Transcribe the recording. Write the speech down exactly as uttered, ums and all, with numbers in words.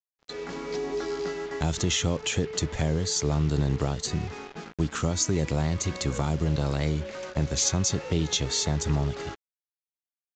After a short trip to Paris, London and Brighton, we crossed the Atlantic to vibrant L A and the sunset beach of Santa Monica.